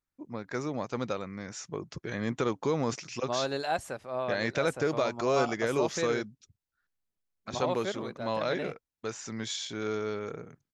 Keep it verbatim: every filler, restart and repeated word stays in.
مركزه معتمد على الناس برضه، يعني انت لو الكوره ما ما هو وصلتلكش، للاسف اه يعني تلات للاسف ارباع هو، ما الكور اللي هو جايله اصل هو اوف فيرود. سايد ما عشان هو برشلونه، فيرود ما هو هتعمل ايوه، ايه. بس مش